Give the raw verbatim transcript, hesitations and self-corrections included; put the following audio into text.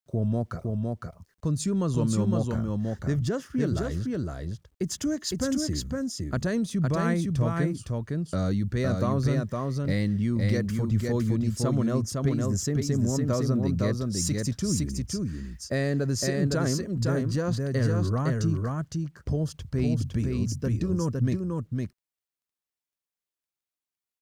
kuomoka. Kuomoka. Consumers, Consumers wameomoka. They've just realized, They've just realized it's too expensive. It's too expensive. At times you At buy times you tokens, buy tokens. Uh, you pay a uh, thousand, a thousand, and you and get forty-four units. Someone else someone pays else the same pays same one thousand. They get sixty-two, sixty-two units. And at the same and time, the same time, just they're just erratic, erratic post-paid bills that do not make